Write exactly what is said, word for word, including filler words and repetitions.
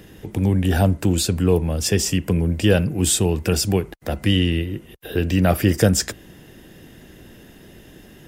pengundi hantu sebelum sesi pengundian usul tersebut, tapi dinafikan